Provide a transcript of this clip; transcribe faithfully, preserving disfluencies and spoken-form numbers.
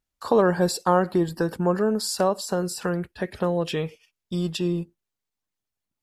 Koller has argued that modern self-censoring technology, for example